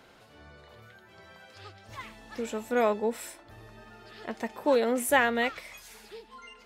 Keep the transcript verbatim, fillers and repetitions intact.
Dużo wrogów. Atakują zamek.